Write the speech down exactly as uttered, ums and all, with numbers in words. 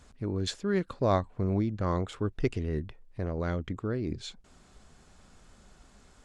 It was three o'clock when we donks were picketed and allowed to graze.